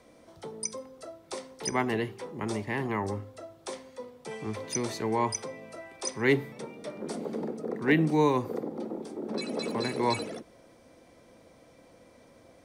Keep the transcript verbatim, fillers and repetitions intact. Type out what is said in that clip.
Cái banh này đi, banh này khá là ngầu. Choose a wall. Green. Green wall. Collect wall.